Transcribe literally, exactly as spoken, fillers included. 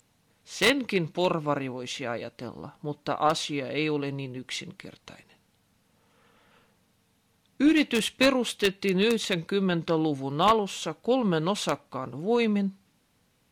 Senkin porvari voisi ajatella, mutta asia ei ole niin yksinkertainen. Yritys perustettiin yhdeksänkymmentäluvun alussa kolmen osakkaan voimin